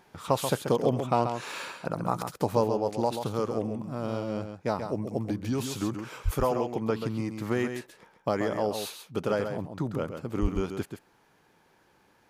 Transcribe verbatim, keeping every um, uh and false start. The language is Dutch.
gassector omgaan. En dan maakt het toch wel wat lastiger om, uh, ja, om, om die deals te doen. Vooral ook omdat je niet weet waar je als bedrijf aan toe bent. Ik bedoel, de, de